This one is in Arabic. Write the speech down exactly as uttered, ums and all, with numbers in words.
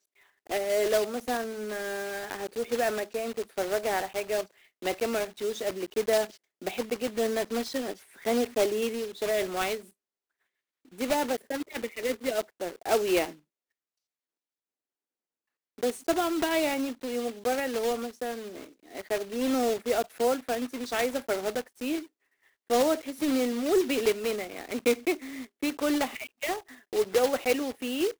آه لو مثلا آه، هتروحي بقى مكان تتفرجي على حاجة، مكان ما رحتيهوش قبل كده، بحب جدا ان اتمشى في خان الخليلي وشارع المعز. دي بقى بستمتع بالحاجات دي اكتر قوي يعني. بس طبعا بقى يعني بتبقي مجبرة اللي هو مثلا خارجين وفي اطفال، فانت مش عايزة فرهدة كتير، فهو تحسي ان المول بيلمنا يعني في كل حاجة والجو حلو فيه،